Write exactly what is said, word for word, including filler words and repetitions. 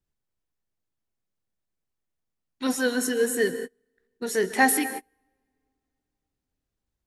不是不是不是不是，它是